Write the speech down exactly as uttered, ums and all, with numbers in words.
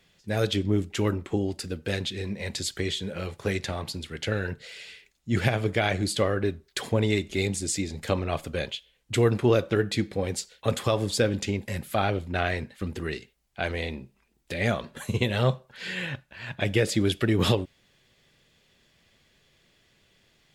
Now that you've moved Jordan Poole to the bench in anticipation of Klay Thompson's return, you have a guy who started twenty-eight games this season coming off the bench. Jordan Poole had thirty-two points on twelve of seventeen and five of nine from three. I mean, damn, you know, I guess he was pretty well